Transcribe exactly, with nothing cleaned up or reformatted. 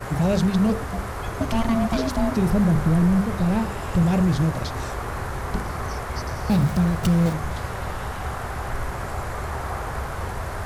Utilizadas mis notas. ¿Qué herramientas estoy utilizando actualmente para tomar mis notas? Bueno, para que